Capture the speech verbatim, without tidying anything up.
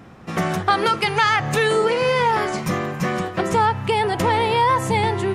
I'm looking right through it. I'm stuck in the twentieth century.